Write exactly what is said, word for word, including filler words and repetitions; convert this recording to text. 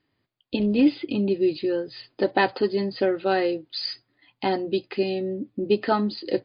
In these individuals, the pathogen survives and became, becomes a